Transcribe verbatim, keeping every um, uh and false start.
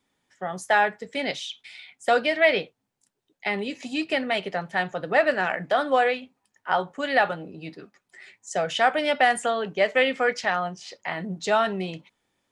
from start to finish. So get ready. And if you can make it on time for the webinar, don't worry, I'll put it up on YouTube. So sharpen your pencil, get ready for a challenge, and join me